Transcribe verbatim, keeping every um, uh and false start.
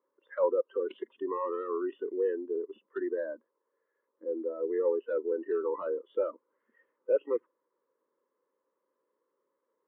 held up to our sixty mile an hour recent wind, and it was pretty bad. And uh, we always have wind here in Ohio. So that's my